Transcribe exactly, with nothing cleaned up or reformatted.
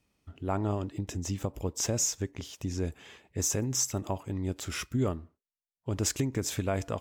langer und intensiver Prozess, wirklich diese Essenz dann auch in mir zu spüren. Und das klingt jetzt vielleicht auch